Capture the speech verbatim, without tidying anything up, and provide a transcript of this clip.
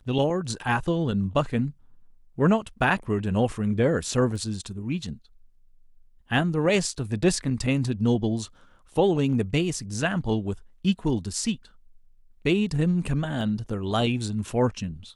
The Lords Athol and Buchan were not backward in offering their services to the regent, and the rest of the discontented nobles, following the base example with equal deceit, bade him command their lives and fortunes.